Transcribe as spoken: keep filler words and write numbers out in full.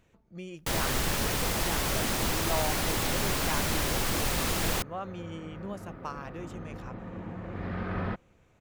มีอีกอย่างอย่างแบบลองเป็นบริการว่ามีนวดสปาด้วยใช่ไหมครับ